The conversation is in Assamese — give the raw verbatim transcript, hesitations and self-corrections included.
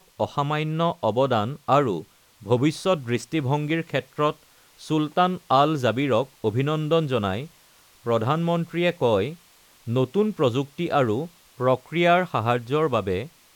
অসামান্য অৱদান আৰু ভৱিষ্যৎ দৃষ্টিভংগীৰ ক্ষেত্ৰত চুলতান আল জাবিৰক অভিনন্দন জনাই প্ৰধানমন্ত্ৰীয়ে কয়, নতুন প্ৰযুক্তি আৰু প্ৰক্ৰিয়াৰ সাহায্যৰ বাবে